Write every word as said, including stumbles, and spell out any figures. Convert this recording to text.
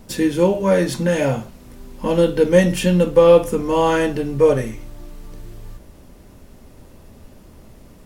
is always now, on a dimension above the mind and body.